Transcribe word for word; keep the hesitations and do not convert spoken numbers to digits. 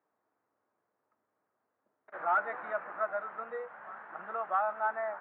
రాజకీయ కుట్ర జరుగుతుంది. అందులో భాగంగానే